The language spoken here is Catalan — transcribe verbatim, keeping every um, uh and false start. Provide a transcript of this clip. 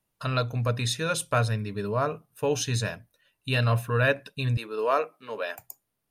En la competició d'espasa individual fou sisè, i en el floret individual novè.